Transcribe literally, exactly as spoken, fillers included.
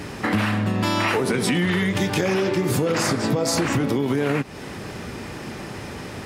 Osais-tu qui quelquefois se passe plus trop bien?